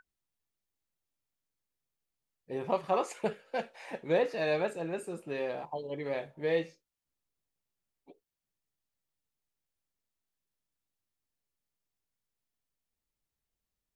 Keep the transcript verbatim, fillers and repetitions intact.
إيه، طب خلاص. ماشي، انا بسأل بس اصل حاجة غريبة يعني. ماشي.